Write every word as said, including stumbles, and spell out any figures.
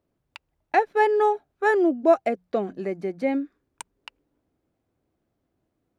Eƒe no ƒe nugbɔ etɔ̃ le dzedzem.